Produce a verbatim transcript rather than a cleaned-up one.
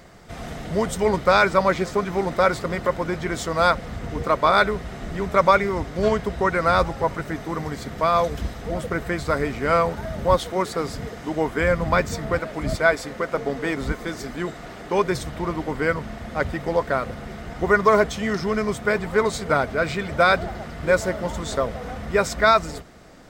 Muitos voluntários, há uma gestão de voluntários também para poder direcionar o trabalho e um trabalho muito coordenado com a Prefeitura Municipal, com os prefeitos da região, com as forças do governo, mais de cinquenta policiais, cinquenta bombeiros, defesa civil, toda a estrutura do governo aqui colocada. O governador Ratinho Júnior nos pede velocidade, agilidade nessa reconstrução. E as casas